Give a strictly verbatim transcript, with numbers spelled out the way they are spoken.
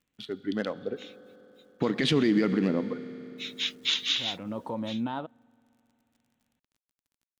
Es el primer hombre. ¿Por qué sobrevivió el primer hombre? Claro, no come nada.